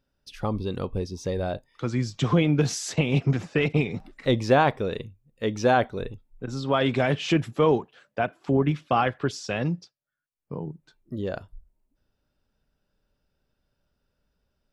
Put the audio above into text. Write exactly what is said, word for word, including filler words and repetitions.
Trump's in no place to say that. Because he's doing the same thing. Exactly. Exactly. This is why you guys should vote. That forty-five percent vote. Yeah.